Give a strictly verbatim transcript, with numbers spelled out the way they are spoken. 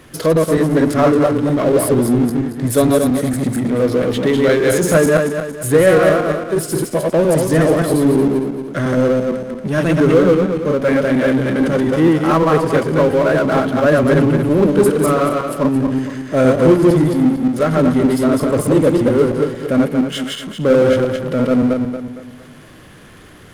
trotzdem mental oder anderen Ausdrücken, die sonst in Kriegsgebieten oder so entstehen, weil es ist halt sehr, es, es baut sich sehr auf so, äh, ja, dein Gehirn oder deine, deine, deine Mentalität arbeitet jetzt immer auf eine Art und Weise, wenn du gewohnt bist, immer von äh, positiven Sachen gehen, dann kommt was Negatives, dann, dann, dann, dann